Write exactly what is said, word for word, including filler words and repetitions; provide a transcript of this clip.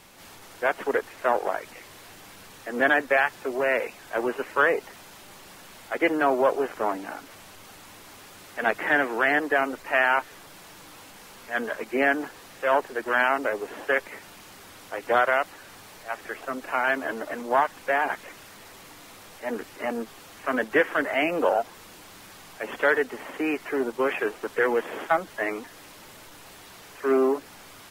That's what it felt like. And then I backed away. I was afraid. I didn't know what was going on. And I kind of ran down the path and again fell to the ground. I was sick. I got up after some time and, and walked back. And, and from a different angle, I started to see through the bushes that there was something through